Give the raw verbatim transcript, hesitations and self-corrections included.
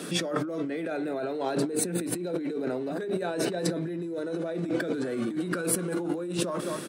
Short blog नहीं डालने वाला हूँ। आज मैं सिर्फ इसी का वीडियो बनाऊंगा। अगर ये आज की आज कंप्लीट नहीं हुआ ना तो भाई दिक्कत हो जाएगी, क्योंकि कल से मेरे को वही शॉर्ट शॉर्ट